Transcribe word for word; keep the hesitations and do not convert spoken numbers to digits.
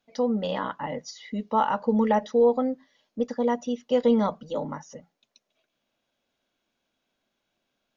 mehr als Hyperakkumulatoren mit relativ geringer Biomasse.